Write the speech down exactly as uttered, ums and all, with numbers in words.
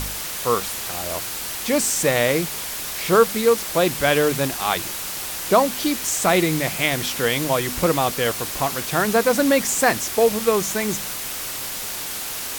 First, Kyle, just say, Sherfield's played better than Aiyuk. Don't keep citing the hamstring while you put him out there for punt returns. That doesn't make sense. Both of those things